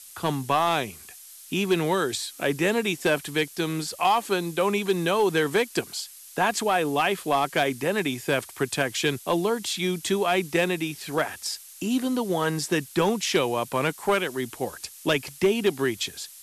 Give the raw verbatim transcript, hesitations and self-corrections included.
combined. Even worse, identity theft victims often don't even know they're victims. That's why LifeLock Identity Theft Protection alerts you to identity threats, even the ones that don't show up on a credit report, like data breaches,